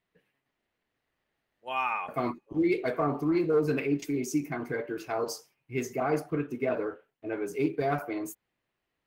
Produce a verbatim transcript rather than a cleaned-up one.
Wow. I found three, I found three of those in the H V A C contractor's house. His guys put it together, and it was eight bath fans.